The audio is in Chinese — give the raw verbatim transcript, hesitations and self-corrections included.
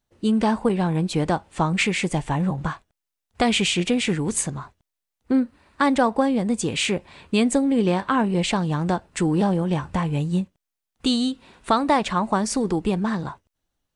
应该会让人觉得房市是在繁荣吧。但是实真是如此吗？嗯，按照官员的解释，年增率连二月上扬的主要有两大原因。第一，房贷偿还速度变慢了。